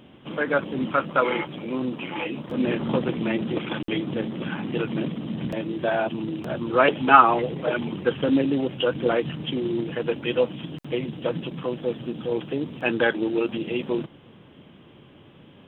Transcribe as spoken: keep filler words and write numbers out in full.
Ferguson passed away June on a COVID nineteen related illness. And um, um, right now, um, the family would just like to have a bit of space just to process this whole thing, and that we will be able